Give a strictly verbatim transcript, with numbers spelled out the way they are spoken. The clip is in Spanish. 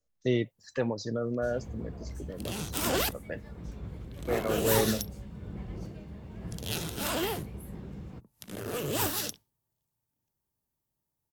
Sí, pues te emocionas más, te metes como más en el papel. Pero bueno.